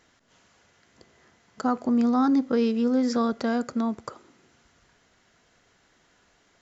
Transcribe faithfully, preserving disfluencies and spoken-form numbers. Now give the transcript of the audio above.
как у миланы появилась золотая кнопка